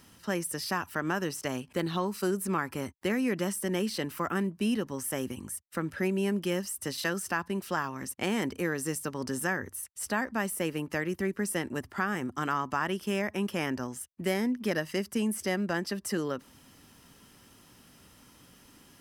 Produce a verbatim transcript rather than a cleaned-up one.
place to shop for Mother's Day than Whole Foods Market. They're your destination for unbeatable savings, from premium gifts to show-stopping flowers and irresistible desserts. Start by saving thirty-three percent with Prime on all body care and candles. Then get a fifteen-stem bunch of tulip.